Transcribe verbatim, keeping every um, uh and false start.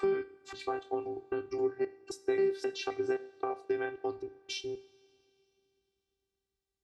sich weit ohne du lebst, der Gesellschaft gesetzt auf dem Menschen.